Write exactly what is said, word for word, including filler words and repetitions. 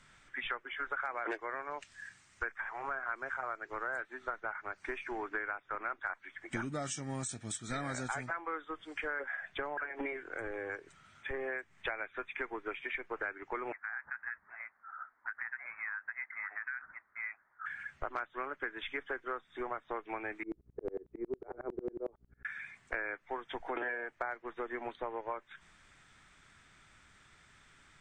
پیشاپیش روز خبرنگاران رو به تمام همه خبرنگارای عزیز و زحمتکش تو حوزه رسانه هم تبریک میگم. درود بر شما، سپاسگزارم ازتون. عرضم به حضورتون که جناب امیر طی جلساتی که گذاشته شد با دبیرکل و مسئولان پزشکی فدراسیون و سازمان لیگ دیروز الحمدلله پروتکل برگزاری مسابقات